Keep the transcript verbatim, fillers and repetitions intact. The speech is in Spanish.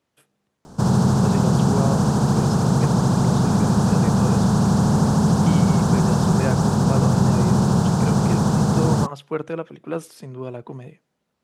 Fuerte de la película es sin duda la comedia.